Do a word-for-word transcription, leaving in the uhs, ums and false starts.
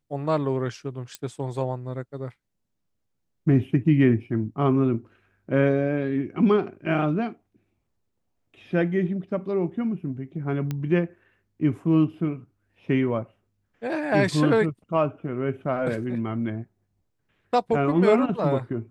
Onlarla uğraşıyordum işte son zamanlara kadar. Mesleki gelişim, anladım. Ee, ama herhalde kişisel gelişim kitapları okuyor musun peki? Hani bu bir de influencer şeyi var. Ee, şöyle Influencer culture vesaire bilmem ne. kitap Yani onlara okumuyorum nasıl da bakıyorsun?